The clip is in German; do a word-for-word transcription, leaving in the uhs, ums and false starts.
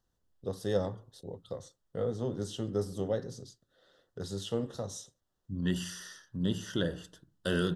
Sagst du, ja, ist aber krass. Ja, so, das ist schon, das ist, so weit ist es. Das ist schon krass. Nicht, nicht schlecht. Also